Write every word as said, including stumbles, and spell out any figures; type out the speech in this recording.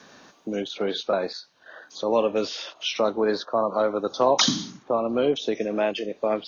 moves through space. So a lot of us struggle with this kind of over the top kind of move. So you can imagine if I'm